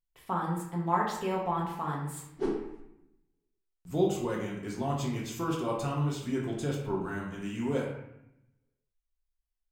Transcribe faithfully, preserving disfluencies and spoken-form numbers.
funds and large-scale bond funds. Volkswagen is launching its first autonomous vehicle test program in the U S